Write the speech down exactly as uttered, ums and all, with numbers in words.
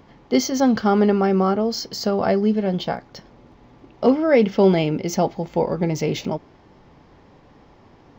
This is uncommon in my models, so I leave it unchecked. Override full name is helpful for organizational.